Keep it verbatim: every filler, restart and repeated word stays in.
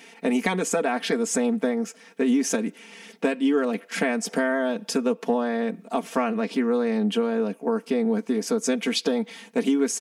And he kind of said actually the same things that you said, that you were like transparent to the point up front. Like he really enjoyed like working with you. So it's interesting that he was